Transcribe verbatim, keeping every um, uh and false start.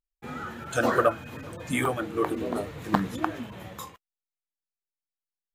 చనిపోవడం తీవ్రమైన లోటు